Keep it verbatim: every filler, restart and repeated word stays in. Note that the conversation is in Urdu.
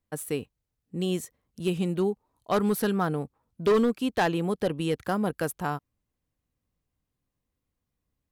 سے نیز یہ ہندو اور مسلمانوں دونوں کی تعلیم و تربیت کا مرکز تھا۔